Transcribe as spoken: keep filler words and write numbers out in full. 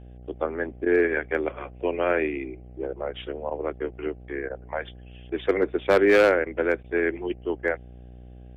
totalmente aquela zona e, e ademais é unha obra que eu creo que ademais de ser necesaria embelece moito que